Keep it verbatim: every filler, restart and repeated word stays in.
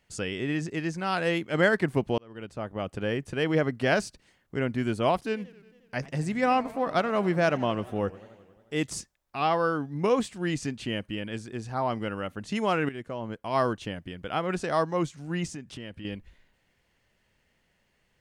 Say it is it is not a American football that we're going to talk about today. Today we have a guest. We don't do this often. I, has he been on before? I don't know if we've had him on before. It's our most recent champion is, is how I'm going to reference. He wanted me to call him our champion, but I'm going to say our most recent champion.